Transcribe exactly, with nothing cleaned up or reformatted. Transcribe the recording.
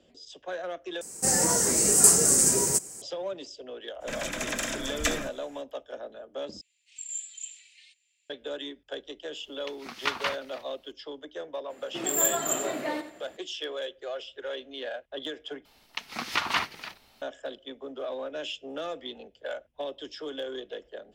الصفاي عراقي لو سواني السنوري عراقي اللوين لو منطقة هنا بس مقداری پکیکش لو جدا نهات و چوب بکن بالام به شیوه به هیچ شیوه که آشترایی نیه اگر ترکیه خلقی گند و اوانش نابینن که هاتو چولوی دکن